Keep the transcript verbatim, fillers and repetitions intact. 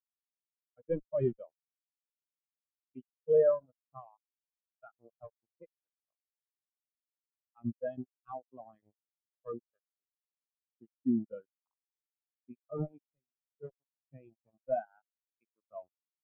Identify your goal. Be clear on the task that will help you hit the goal, and then outline processes to do those tasks. The only thing that doesn't change from there is the goal.